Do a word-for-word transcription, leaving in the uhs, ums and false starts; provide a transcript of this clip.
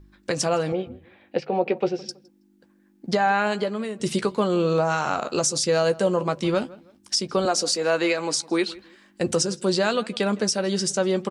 pensara de mí. Es como que pues es, ya, ya no me identifico con la, la sociedad heteronormativa, sí con la sociedad, digamos, queer. Entonces, pues ya lo que quieran pensar ellos está bien.